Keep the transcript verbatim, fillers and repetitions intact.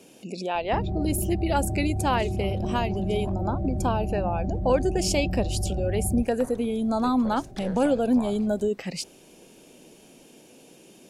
yer yer. Dolayısıyla bir asgari tarife, her yıl yayınlanan bir tarife vardı. Orada da şey karıştırılıyor. Resmi gazetede yayınlananla baroların yayınladığı karıştırılıyor.